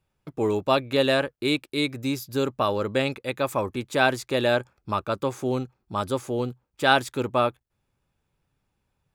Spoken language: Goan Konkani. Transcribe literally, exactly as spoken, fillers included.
पळोवपाक गेल्यार एक एक दीस जर पावर बँक एका फावटी चार्ज केल्यार म्हाका तो फोन म्हाजो फोन चार्ज करपाक